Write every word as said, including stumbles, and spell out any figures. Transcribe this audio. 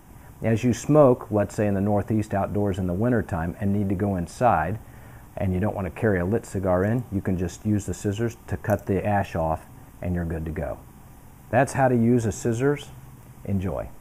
As you smoke, let's say in the Northeast outdoors in the wintertime and need to go inside, and you don't want to carry a lit cigar in, you can just use the scissors to cut the ash off and you're good to go. That's how to use a scissors. Enjoy.